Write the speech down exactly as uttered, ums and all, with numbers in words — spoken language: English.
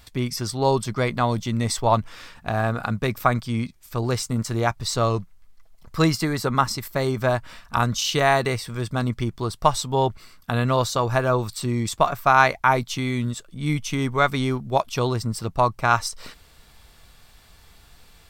speaks. There's loads of great knowledge in this one, um, and big thank you for listening to the episode. Please do us a massive favour and share this with as many people as possible. And then also head over to Spotify, iTunes, YouTube, wherever you watch or listen to the podcast.